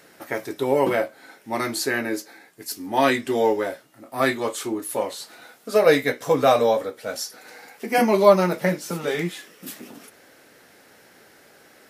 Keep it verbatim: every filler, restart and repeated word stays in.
Look at the doorway. What I'm saying is, it's my doorway, and I go through it first. It's alright, you get pulled all over the place. Again, we're going on a pencil leash.